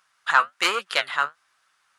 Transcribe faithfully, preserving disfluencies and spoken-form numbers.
how big and how